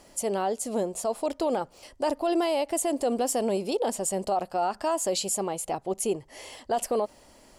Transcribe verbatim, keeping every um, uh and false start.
se înalți vânt sau furtună. Dar culmea e că se întâmplă să nu-i vină să se întoarcă acasă și să mai stea puțin. L-ați cunoscut